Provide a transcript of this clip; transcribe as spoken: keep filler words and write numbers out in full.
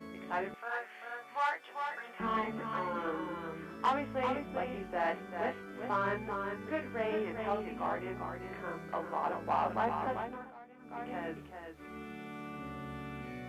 Excited for March, springtime. Um, obviously, obviously, like you said, with fun, fun, good rain, and healthy garden, garden comes a lot of wildlife touching our garden because.